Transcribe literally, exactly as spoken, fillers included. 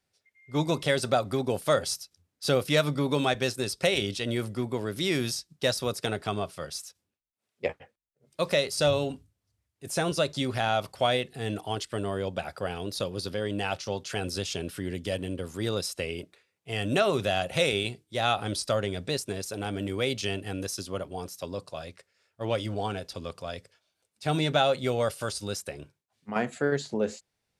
Google cares about Google first. So if you have a Google My Business page and you have Google reviews, guess what's going to come up first? Yeah. Okay. So it sounds like you have quite an entrepreneurial background. So it was a very natural transition for you to get into real estate and know that, hey, yeah, I'm starting a business and I'm a new agent and this is what it wants to look like, or what you want it to look like. Tell me about your first listing. My first list,